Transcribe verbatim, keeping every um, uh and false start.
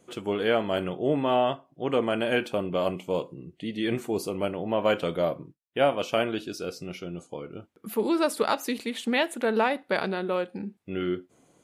wohl eher meine Oma oder meine Eltern beantworten, die die Infos an meine Oma weitergaben. Ja, wahrscheinlich ist Essen eine schöne Freude. Verursachst du absichtlich Schmerz oder Leid bei anderen Leuten? Nö.